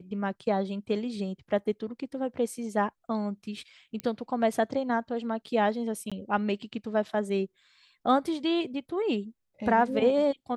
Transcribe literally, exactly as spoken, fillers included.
de maquiagem inteligente para ter tudo que tu vai precisar antes. Então, tu começa a treinar tuas maquiagens, assim, a make que tu vai fazer antes de, de tu ir, É para verdade. ver quando